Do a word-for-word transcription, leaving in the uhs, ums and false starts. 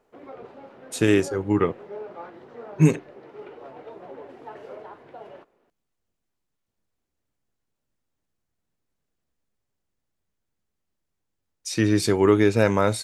Sí, seguro. Sí, sí, seguro que es además